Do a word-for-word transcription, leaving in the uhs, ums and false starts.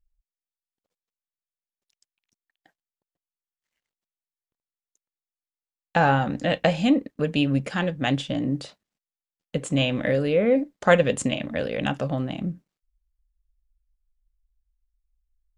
Um, a, a hint would be we kind of mentioned its name earlier, part of its name earlier, not the whole name.